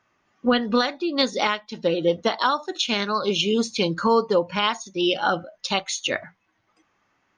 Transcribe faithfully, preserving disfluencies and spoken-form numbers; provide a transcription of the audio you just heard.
When blending is activated, the alpha channel is used to encode the opacity of texture.